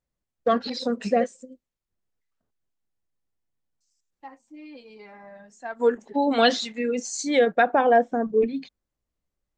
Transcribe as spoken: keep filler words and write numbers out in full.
Donc, ils sont classés. Classés et euh, ça vaut le coup. Moi, j'y vais aussi, euh, pas par la symbolique.